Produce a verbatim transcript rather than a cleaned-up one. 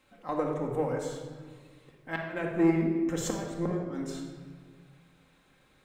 other little voice, and at the precise moment